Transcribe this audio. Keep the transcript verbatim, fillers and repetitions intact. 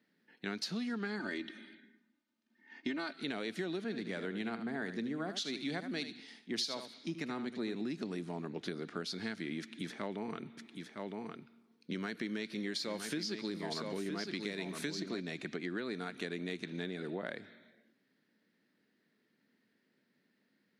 You know, until you're married, you're not, you know, if you're living together and you're not married, then you're actually, you haven't made yourself economically and legally vulnerable to the other person, have you? You've, you've held on. You've held on. You might be making yourself you physically making vulnerable. Yourself you might be getting vulnerable. physically might... naked, but you're really not getting naked in any other way.